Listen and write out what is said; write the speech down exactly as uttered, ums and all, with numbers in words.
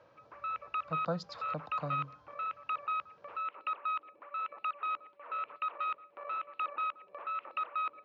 попасть в капкан.